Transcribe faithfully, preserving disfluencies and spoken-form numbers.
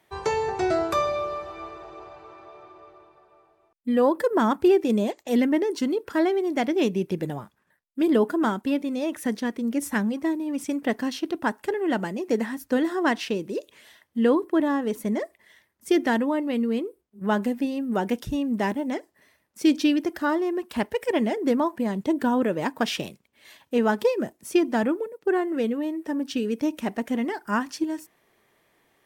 ලෝක මාපිය දිනය එළඹෙන ජුනි පළවෙනිදාට යෙදී තිබෙනවා. මේ ලෝක මාපිය දිනය එක්සත් ජාතීන්ගේ සංවිධානය විසින් ප්‍රකාශයට පත් කරනු ලබන්නේ දෙදහස් දොළහ වර්ෂයේදී ලොව පුරා වෙසෙන සිය දරුවන් වෙනුවෙන් වගවීම් වගකීම් දරන සිය ජීවිත කාලයම කැප කරන දෙමව්පියන්ට ගෞරවයක් වශයෙන්. ඒ වගේම සිය දරු මුණුපුරන් වෙනුවෙන් තම ජීවිතය කැප කරන ආච්චිලා